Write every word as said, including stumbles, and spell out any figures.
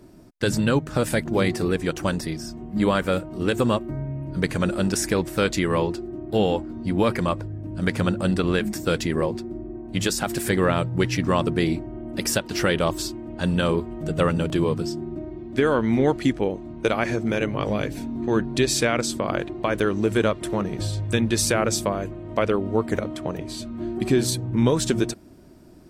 There's no perfect way to live your twenties. You either live them up and become an underskilled thirty-year-old, or you work them up and become an underlived thirty-year-old. You just have to figure out which you'd rather be, accept the trade-offs, and know that there are no do-overs. There are more people that I have met in my life who are dissatisfied by their live-it-up twenties than dissatisfied by their work-it-up twenties. Because most of the time,